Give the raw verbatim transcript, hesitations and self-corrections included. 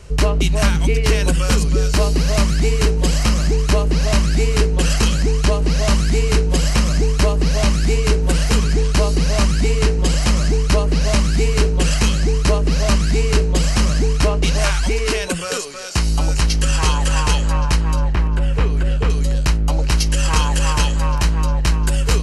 Getting high on the cannabis. Puff, puff, yeah, my son. Puff, puff, yeah, my son. Puff, puff, yeah, my son. Puff, puff, yeah, my son. Puff, puff, yeah, my son. Puff, puff, yeah, my son. Puff, puff, yeah, my son. Puff, puff, yeah, my son. I'ma get you high, high, high, high. I'ma get you high, high, high.